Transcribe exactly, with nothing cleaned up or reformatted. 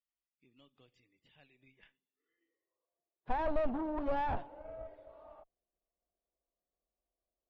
You've not gotten it. Hallelujah. Hallelujah.